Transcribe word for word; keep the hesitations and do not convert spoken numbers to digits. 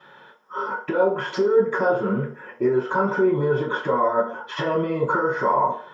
Doug's third cousin is country music star Sammy Kershaw.